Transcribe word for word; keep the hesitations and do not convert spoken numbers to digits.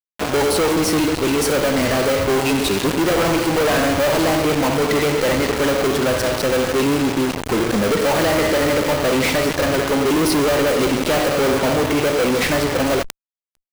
Box ഓഫീസിൽ വലിയ ശ്രദ്ധ നേടാതെ പോവുകയും ചെയ്തു. ഇതവഗണിക്കുമ്പോഴാണ് മോഹൻലാലിന്റെയും മമ്മൂട്ടിയുടെയും തെരഞ്ഞെടുപ്പുകളെ കുറിച്ചുള്ള ചർച്ചകൾ വലിയ രീതിയിൽ കൊഴുക്കുന്നത്. മോഹൻലാലിന്റെ തെരഞ്ഞെടുപ്പും പരീക്ഷണ ചിത്രങ്ങൾക്കും വലിയ സ്വീകാര്യത ലഭിക്കാത്തപ്പോൾ മമ്മൂട്ടിയുടെ പരീക്ഷണ ചിത്രങ്ങൾ